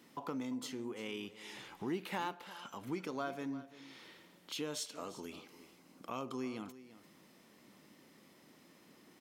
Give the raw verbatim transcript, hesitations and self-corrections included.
Welcome into a recap of week eleven. Just ugly. Ugly.